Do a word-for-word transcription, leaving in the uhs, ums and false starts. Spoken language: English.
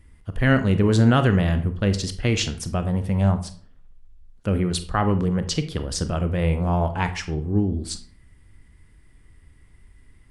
Apparently, there was another man who placed his patients above anything else, though he was probably meticulous about obeying all actual rules.